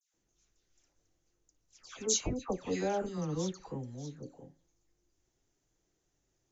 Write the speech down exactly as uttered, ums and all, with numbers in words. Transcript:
включи популярную русскую музыку